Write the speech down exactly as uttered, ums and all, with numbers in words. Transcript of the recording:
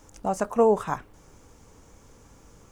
รอสักครู่ค่ะ